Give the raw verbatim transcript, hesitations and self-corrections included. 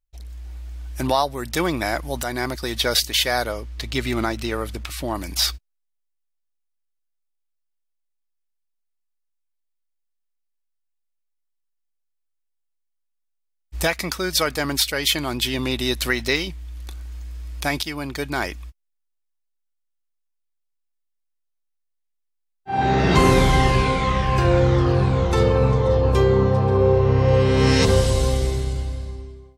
And while we're doing that, we'll dynamically adjust the shadow to give you an idea of the performance. That concludes our demonstration on GeoMedia three D. Thank you and good night.